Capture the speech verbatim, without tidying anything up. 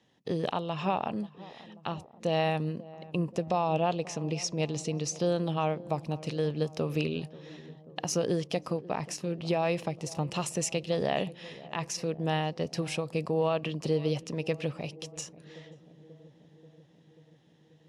i alla hörn. Att eh, inte bara liksom livsmedelsindustrin har vaknat till liv lite och vill. Alltså ICA, Coop och Axfood gör ju faktiskt fantastiska grejer. Axfood med Torsåker gård driver jättemycket projekt.